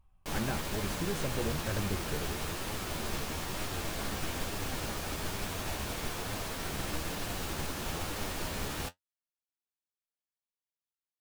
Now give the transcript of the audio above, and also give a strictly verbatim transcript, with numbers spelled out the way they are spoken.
அண்ணா, ஒரு சிறு சம்பவம் நடந்திருக்கிறது.